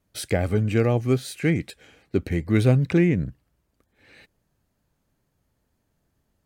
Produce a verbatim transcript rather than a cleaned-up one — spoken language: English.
Scavenger of the street, the pig was unclean.